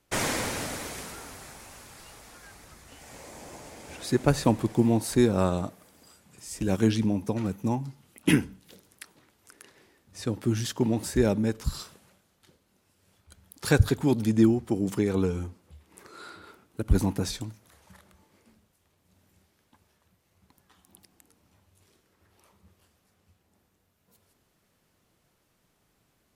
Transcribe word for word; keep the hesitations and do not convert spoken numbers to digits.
Je ne sais pas si on peut commencer à... Si la régie m'entend maintenant. Si on peut juste commencer à mettre très très courte vidéo pour ouvrir le, la présentation.